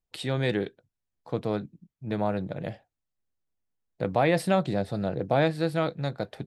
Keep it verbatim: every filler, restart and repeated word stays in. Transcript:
清めることでもあるんだよね。だからバイアスなわけじゃん、そんなので。バイアスな、なんかと